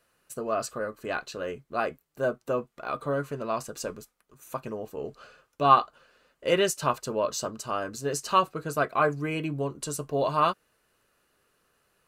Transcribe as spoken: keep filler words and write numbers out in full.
the worst choreography, actually. Like, the, the uh, choreography in the last episode was fucking awful. But it is tough to watch sometimes. And it's tough because, like, I really want to support her.